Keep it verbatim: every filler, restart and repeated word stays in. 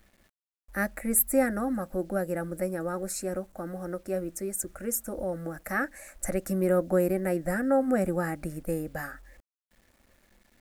Akristiano makũngũagĩra mũthenya wa gũciarwo kwa mũhonokia witũ Yesu Kristo o mwaka tarĩki mĩrongo ĩrĩ na ithano mweri wa Dithemba.